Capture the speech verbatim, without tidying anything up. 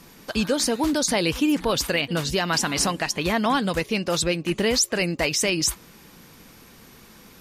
Y dos segundos a elegir y postre. Nos llamas a Mesón Castellano al novecientos veintitrés treinta y seis